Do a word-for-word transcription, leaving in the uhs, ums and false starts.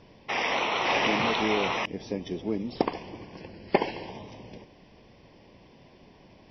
If Sanchez wins.